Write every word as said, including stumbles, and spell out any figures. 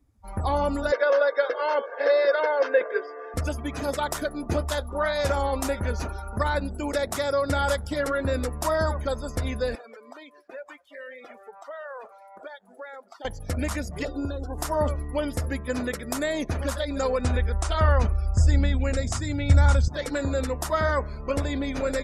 Um, lega, lega, um, head on niggas. Just because I couldn't put that bread on niggas. Riding through that ghetto, not a caring in the world. Cause it's either him and me, they'll be carrying you for barrel. Background checks, niggas getting their referrals when speaking nigga name, cause they know a nigga thorough. See me when they see me, not a statement in the world. Believe me when they